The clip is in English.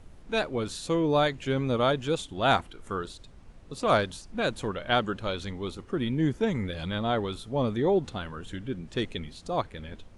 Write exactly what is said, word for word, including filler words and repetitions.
That was so like Jim that I just laughed at first. Besides, that sort of advertising was a pretty new thing then, and I was one of the old-timers who didn't take any stock in it.